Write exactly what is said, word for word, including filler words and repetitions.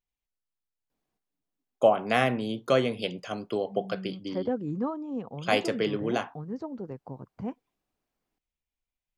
ก่อนหน้านี้ก็ยังเห็นทำตัวปกติ 음 ดี 재력 인원이 ใคร 어느 จะไปรู้ล่ะ 정도래? 어느 정도 될 것 같아?